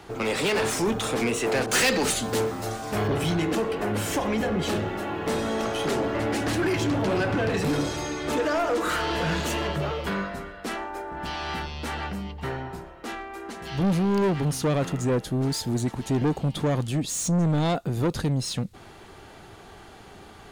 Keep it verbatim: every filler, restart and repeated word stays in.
On n'est rien à foutre, mais c'est un très beau film. On vit une époque formidable, Michel. Absolument. Tous les jours, on en a plein les yeux. C'est là. Bonjour, bonsoir à toutes et à tous. Vous écoutez Le Comptoir du Cinéma, votre émission